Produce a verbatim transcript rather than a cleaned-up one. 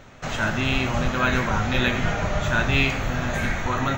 शादी होने के बाद जो भागने लगी, शादी फॉर्मल